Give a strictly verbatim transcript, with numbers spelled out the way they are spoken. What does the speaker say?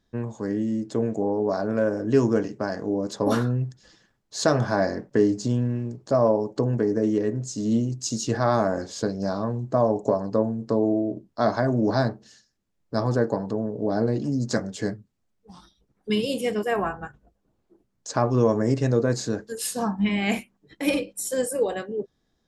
嗯回中国玩了六个礼拜，我哇，从上海、北京到东北的延吉、齐齐哈尔、沈阳，到广东都啊，还有武汉，然后在广东玩了一整圈，每一天都在玩嘛，差不多每一天都在吃。很爽哎、欸，哎，吃是我的目标。